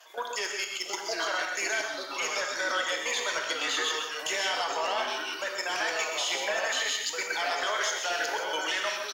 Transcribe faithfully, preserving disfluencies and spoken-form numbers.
και διοικητικού χαρακτήρα οι δευτερογενείς μετακινήσεις και αναφορά με την ανάγκη συνένεσης στην αναθεώρηση του δανεισμού του Δουβλίνου